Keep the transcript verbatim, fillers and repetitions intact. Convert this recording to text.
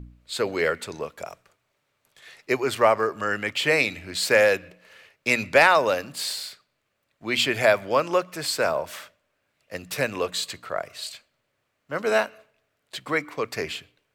so we are to look up. It was Robert Murray McCheyne who said, in balance, we should have one look to self and ten looks to Christ. Remember that? It's a great quotation.